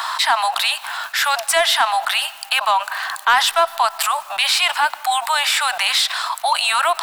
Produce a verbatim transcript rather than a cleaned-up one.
সামগ্রী, সজ্জার সামগ্রী এবং আসবাবপত্র বেশিরভাগ পূর্ব এশীয় দেশ ও ইউরোপ